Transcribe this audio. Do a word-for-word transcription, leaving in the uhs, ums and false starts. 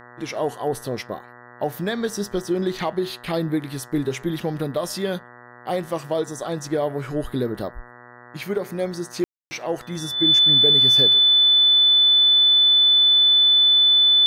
ist auch austauschbar. Auf Nemesis persönlich habe ich kein wirkliches Bild. Da spiele ich momentan das hier, einfach weil es das einzige war, wo ich hochgelevelt habe. Ich würde auf Nemesis theoretisch auch dieses Bild spielen, wenn ich es hätte.